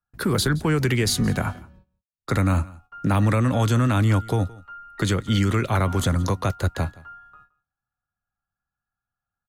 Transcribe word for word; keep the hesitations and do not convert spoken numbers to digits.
그것을 보여드리겠습니다. 그러나 나무라는 어조는 아니었고 그저 이유를 알아보자는 것 같았다.